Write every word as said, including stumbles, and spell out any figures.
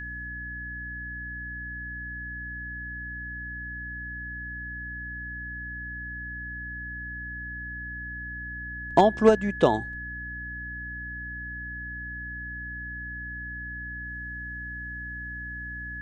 Emploi du temps.